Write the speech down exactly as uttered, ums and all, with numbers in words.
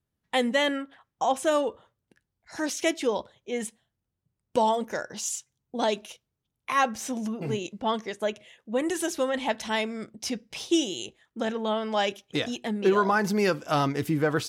And then also her schedule is bonkers. Like, absolutely bonkers. Like, when does this woman have time to pee, let alone like yeah. eat a meal? It reminds me of um if you've ever